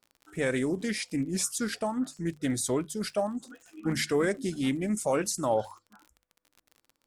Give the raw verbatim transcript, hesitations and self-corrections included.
periodisch den Ist-Zustand mit dem Soll-Zustand und steuert gegebenenfalls nach.